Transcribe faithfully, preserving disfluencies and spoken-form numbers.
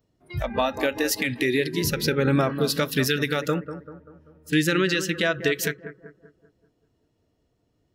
अब बात करते हैं इसके इंटीरियर की। सबसे पहले मैं आपको इसका फ्रीजर दिखाता हूँ। फ्रीजर में जैसे कि आप देख सकते हैं